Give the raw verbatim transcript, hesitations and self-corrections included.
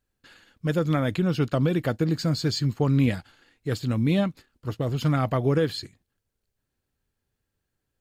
Μετά την ανακοίνωση ότι τα μέρη κατέληξαν σε συμφωνία. Η αστυνομία προσπαθούσε να απαγορεύσει